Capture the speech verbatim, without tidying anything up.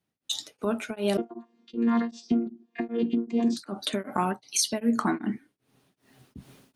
The portrayal of King Narasimha in Indian sculpture art is very common.